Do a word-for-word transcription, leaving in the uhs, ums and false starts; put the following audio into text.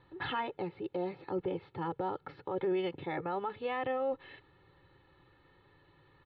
Hi S E S, I'll be at Starbucks ordering a caramel macchiato.